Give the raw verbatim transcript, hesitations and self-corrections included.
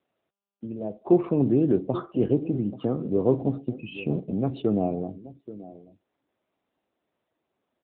Il a cofondé le Parti républicain de reconstitution nationale.